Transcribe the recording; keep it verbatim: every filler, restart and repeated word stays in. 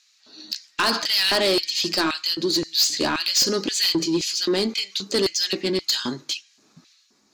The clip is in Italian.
Altre aree edificate ad uso industriale sono presenti diffusamente in tutte le zone pianeggianti.